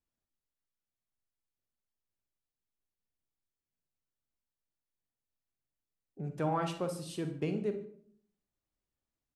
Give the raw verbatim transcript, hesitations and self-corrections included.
Então acho que eu assistia bem de...